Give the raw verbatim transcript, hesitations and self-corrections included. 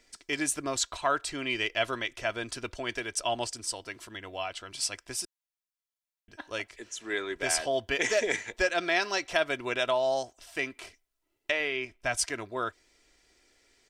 It is the most cartoony they ever make Kevin, to the point that it's almost insulting for me to watch, where I'm just like, this is like, it's really bad. This whole bit that, that a man like Kevin would at all think, A, that's going to work.